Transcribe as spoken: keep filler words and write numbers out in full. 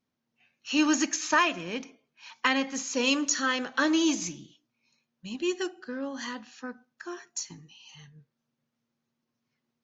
He was excited and at the same time uneasy. Maybe the girl had forgotten him.